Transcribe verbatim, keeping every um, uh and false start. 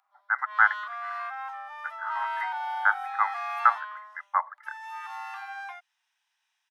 Democratic leaning, the county has become decidedly Republican.